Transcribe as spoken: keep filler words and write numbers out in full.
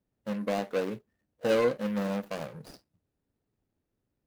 and broccoli, Hill and Manor Farms.